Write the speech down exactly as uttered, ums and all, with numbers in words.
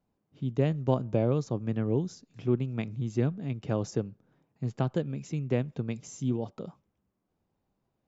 he then bought barrels of minerals including magnesium and calcium and started mixing them to make seawater